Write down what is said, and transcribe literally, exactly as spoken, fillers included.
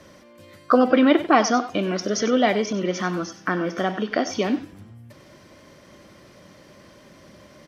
Como primer paso, en nuestros celulares ingresamos a nuestra aplicación